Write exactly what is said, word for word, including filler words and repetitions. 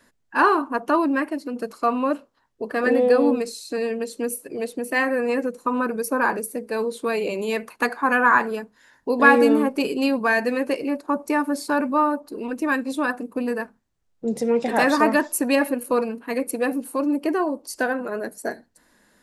اه هتطول معاك عشان تتخمر. وكمان الجو امم. مش مش مس مش مساعد ان هي تتخمر بسرعة، لسه الجو شوية، يعني هي بتحتاج حرارة عالية. وبعدين ايوه، هتقلي، وبعد ما تقلي تحطيها في الشربات، وانتي ما عندكيش وقت لكل ده. انت معاكي انت حق عايزة حاجة بصراحة. تسيبيها في الفرن، حاجة تسيبيها في الفرن كده وتشتغل مع نفسها.